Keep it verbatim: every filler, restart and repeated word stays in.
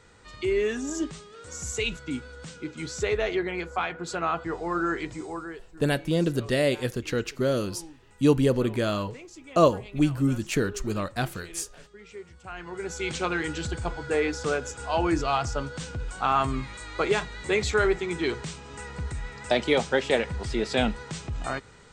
is safety. If you say that, you're going to get five percent off your order if you order it. Then at the end of the day, if the church grows, you'll be able to go, oh, we grew the church with our efforts. I appreciate your time. We're going to see each other in just a couple days, so that's always awesome. Um, but yeah, thanks for everything you do. Thank you. Appreciate it. We'll see you soon. All right.